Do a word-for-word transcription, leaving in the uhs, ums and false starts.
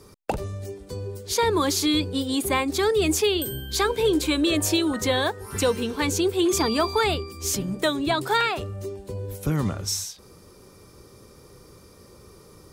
膳魔师一一三周年庆，商品全面七五折，旧瓶换新瓶享优惠，行动要快 ！Thermos。